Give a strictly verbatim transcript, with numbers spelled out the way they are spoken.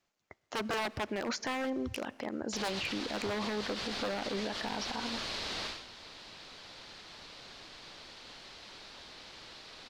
Ta byla pod neustálým tlakem zvenčí a dlouhou dobu byla i zakázána.